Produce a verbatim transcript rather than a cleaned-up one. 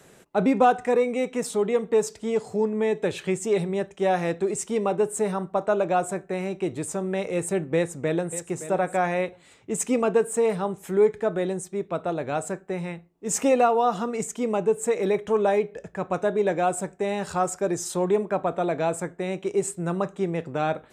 अभी बात करेंगे कि सोडियम टेस्ट की खून में तशख़ीसी अहमियत क्या है। तो इसकी मदद से हम पता लगा सकते हैं कि जिस्म में एसिड बेस बैलेंस किस तरह का है। इसकी मदद से हम फ्लूइड का बैलेंस भी पता लगा सकते हैं। इसके अलावा हम इसकी मदद से इलेक्ट्रोलाइट का पता भी लगा सकते हैं, ख़ासकर इस सोडियम का पता लगा सकते हैं कि इस नमक की मिक़दार